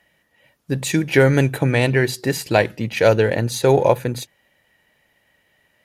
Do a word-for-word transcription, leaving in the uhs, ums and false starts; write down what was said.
The two German commanders disliked each other and so often